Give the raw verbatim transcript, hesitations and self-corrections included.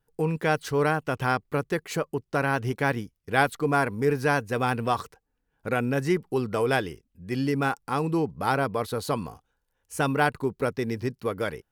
उनका छोरा तथा प्रत्यक्ष उत्तराधिकारी राजकुमार मिर्जा जवान बख्त र नजिब उल दौलाले दिल्लीमा आउँदो बाह्र वर्षसम्म सम्राटको प्रतिनिधित्व गरे।